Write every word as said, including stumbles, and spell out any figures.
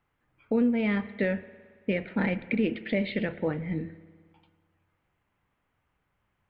Only after they applied great pressure upon him.